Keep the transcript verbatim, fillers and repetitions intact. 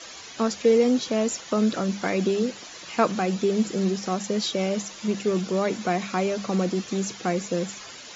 Australian shares firmed on Friday, helped by gains in resources shares which were buoyed by higher commodities prices.